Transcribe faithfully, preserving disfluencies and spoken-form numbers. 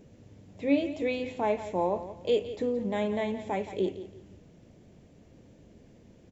three three five four eight two nine nine five eight